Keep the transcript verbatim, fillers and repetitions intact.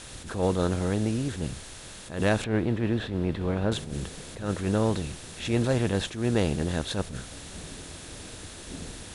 He called on her in the evening, and after introducing me to her husband, Count Rinaldi, she invited us to remain and have supper.